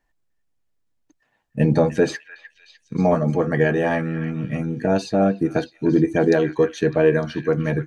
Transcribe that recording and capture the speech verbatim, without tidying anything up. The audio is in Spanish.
Entonces, bueno, pues me quedaría en, en casa, quizás utilizaría el coche para ir a un supermercado